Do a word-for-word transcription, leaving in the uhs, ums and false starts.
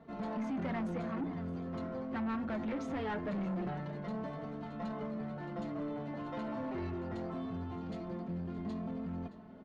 इसी तरह से हम तमाम कटलेट्स तैयार कर लेंगे।